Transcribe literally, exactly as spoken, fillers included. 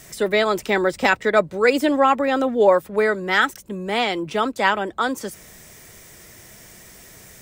Surveillance cameras captured a brazen robbery on the wharf where masked men jumped out on unsuspecting